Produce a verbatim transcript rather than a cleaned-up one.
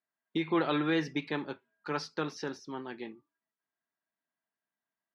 He could always become a crustal salesman again.